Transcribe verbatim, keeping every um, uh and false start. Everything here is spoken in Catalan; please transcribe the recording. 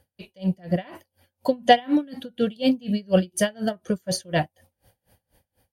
projecte integrat comptarà amb una tutoria individualitzada del professorat.